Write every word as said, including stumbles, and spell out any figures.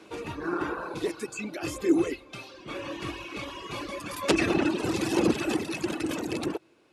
Get the chinga, stay away.